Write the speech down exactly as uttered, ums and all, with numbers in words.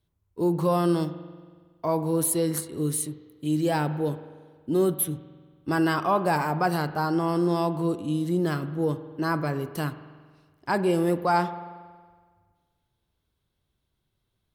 Ogo ọnụ ọgụ Celsius iri abụọ na otu mana ọ ga-agbadata n'ọnụ ọgụ iri na abụọ n'abalị taa. A ga-enwekwa